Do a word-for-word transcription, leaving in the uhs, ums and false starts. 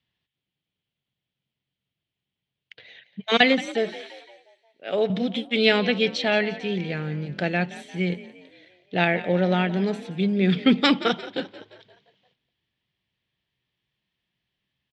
Maalesef, eee, o bu dünyada geçerli değil yani. Galaksiler oralarda nasıl bilmiyorum ama.